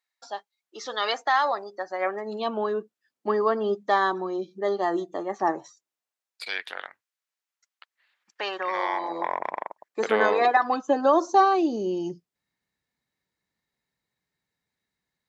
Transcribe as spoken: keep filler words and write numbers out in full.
y su novia estaba bonita, o sea, era una niña muy, muy bonita, muy delgadita, ya sabes. Sí, claro. Pero no, que pero... su novia era muy celosa y...